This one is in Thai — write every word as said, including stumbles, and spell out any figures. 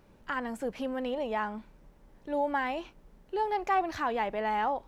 อ่านหนังสือพิมพ์วันนี้หรือยังรู้ไหมเรื่องนั้นใกล้เป็นข่าวใหญ่ไปแล้ว